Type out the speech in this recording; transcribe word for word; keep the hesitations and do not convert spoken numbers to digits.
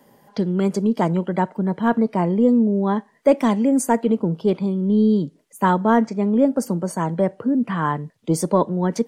ถึงแม้จะมีการยกระดับคุณภาพในการเลี้ยงงัวแต่การเลี้ยงสัตว์อยู่ในกรุงเทพแห่งนี้ชาวบ้านจะยังเลี้ยงผสมผสานแบบพื้นฐานโดยเฉพาะงัวจะ